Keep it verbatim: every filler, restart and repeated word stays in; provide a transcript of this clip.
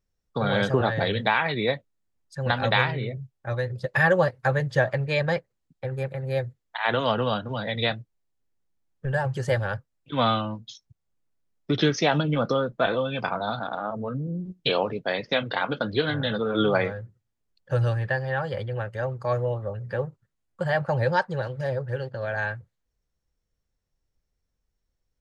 Xong Đúng rồi, rồi xong thu thập bảy rồi viên đá hay gì ấy, xong rồi năm viên đá hay gì ấy. Aven Aven à đúng rồi, Avenger Endgame ấy. Endgame Endgame. À đúng rồi đúng rồi đúng rồi Endgame. Phim đó ông chưa xem hả? Nhưng mà tôi chưa xem ấy, nhưng mà tôi tại tôi nghe bảo là hả, muốn hiểu thì phải xem cả mấy phần trước À, nên là tôi đúng lười. rồi, thường thường thì ta hay nói vậy, nhưng mà kiểu ông coi vô rồi kiểu có thể ông không hiểu hết, nhưng mà ông có thể hiểu hiểu được từ gọi là